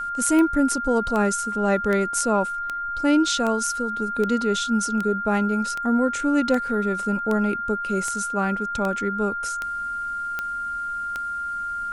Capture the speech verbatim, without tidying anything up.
The same principle applies to the library itself. Plain shelves filled with good editions and good bindings are more truly decorative than ornate bookcases lined with tawdry books.